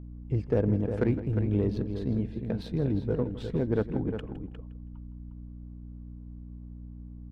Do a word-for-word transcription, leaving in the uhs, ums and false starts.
Il termine free in inglese significa sia libero sia gratuito.